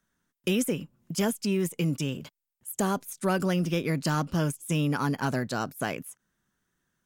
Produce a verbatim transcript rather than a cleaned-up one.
Easy. Just use Indeed. Stop struggling to get your job post seen on other job sites.